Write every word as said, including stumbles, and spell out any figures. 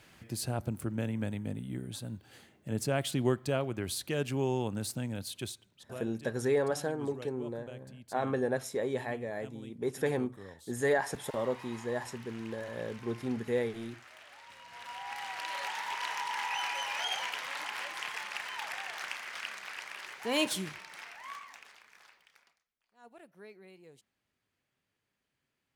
This happened for many, many, many years, and and it's actually worked out with their schedule and this thing, and it's just. في التغذية مثلا ممكن أعمل لنفسي أي حاجة عادي، بقيت فاهم إزاي أحسب سعراتي، إزاي أحسب البروتين بتاعي. Thank you. God, what a great radio show.